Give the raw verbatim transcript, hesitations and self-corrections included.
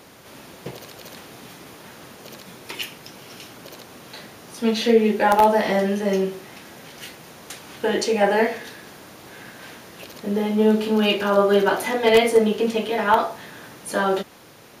Just make sure you grab all the ends and put it together. And then you can wait probably about ten minutes and you can take it out. So